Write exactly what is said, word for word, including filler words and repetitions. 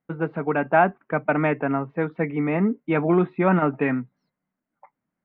de seguretat que permeten el seu seguiment i evolució en el temps.